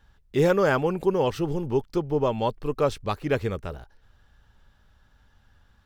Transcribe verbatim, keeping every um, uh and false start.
এ হেন এমন কোন অশোভন বক্তব্য বা মতপ্রকাশ বাকি রাখে না তারা